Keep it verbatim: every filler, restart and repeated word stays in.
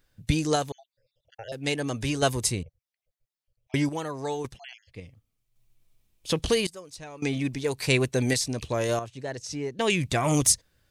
B level, uh, made them a B level team. Or you won a road playoff game. So please don't tell me you'd be okay with them missing the playoffs. You got to see it. No, you don't.